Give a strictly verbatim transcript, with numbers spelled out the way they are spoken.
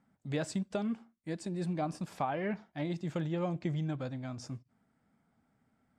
Wer sind dann jetzt in diesem ganzen Fall eigentlich die Verlierer und Gewinner bei dem Ganzen?